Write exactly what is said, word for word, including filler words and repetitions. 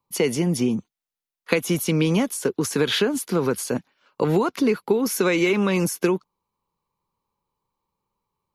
один день. Хотите меняться, усовершенствоваться? Вот легко усвояемый инструктор.